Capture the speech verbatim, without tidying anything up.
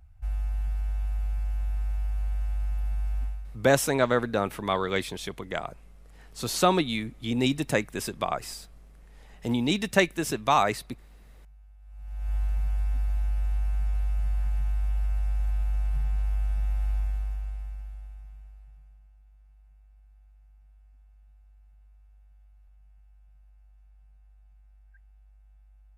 Best thing I've ever done for my relationship with God. So some of you, you need to take this advice. And you need to take this advice because